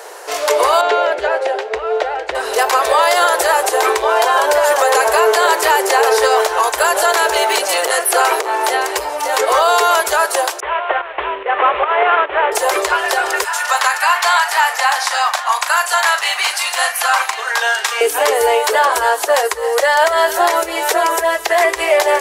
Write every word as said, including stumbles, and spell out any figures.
Y'a pas moyen, dja dja. J'suis pas ta cata, dja dja. En katana, baby, tu n'es ça. Oh, dja dja. Y'a pas moyen, dja dja. J'suis pas ta cata, dja dja. En katana, baby, tu n'es ça. Esa leita asegura, soy sobre te tiene.